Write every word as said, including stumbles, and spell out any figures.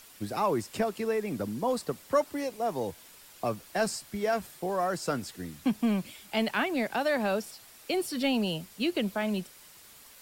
who's always calculating the most appropriate level of S P F for our sunscreen. And I'm your other host, Insta Jamie. You can find me